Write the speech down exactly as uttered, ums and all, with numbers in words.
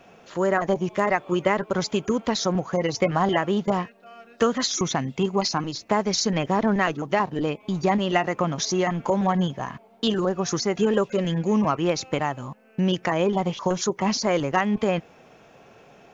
fuera a dedicar a cuidar prostitutas o mujeres de mala vida. Todas sus antiguas amistades se negaron a ayudarle y ya ni la reconocían como amiga. Y luego sucedió lo que ninguno había esperado. Micaela dejó su casa elegante en